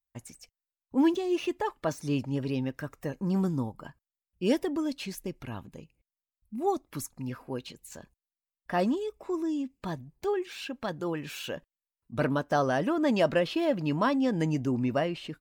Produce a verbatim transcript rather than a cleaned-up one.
У меня их и так в последнее время как-то немного. И это было чистой правдой. В отпуск мне хочется. Каникулы подольше-подольше, — бормотала Алена, не обращая внимания на недоумевающих